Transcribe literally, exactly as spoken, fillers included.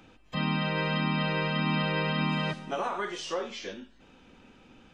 Now that registration